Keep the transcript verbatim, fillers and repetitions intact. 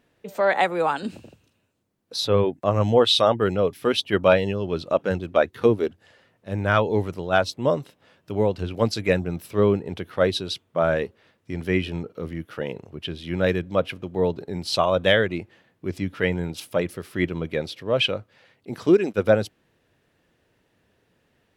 for everyone. So on a more somber note, first year biennial was upended by COVID, and now over the last month, the world has once again been thrown into crisis by the invasion of Ukraine, which has united much of the world in solidarity with Ukraine in its fight for freedom against Russia, including the Venice